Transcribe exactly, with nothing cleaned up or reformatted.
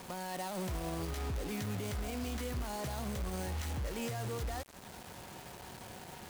mad out. Tell you they make me they mad out. Tell you I go that